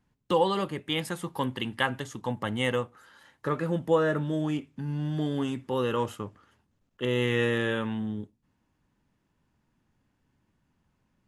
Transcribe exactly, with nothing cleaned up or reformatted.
todo lo que piensa sus contrincantes, su compañero. Creo que es un poder muy, muy poderoso. Eh,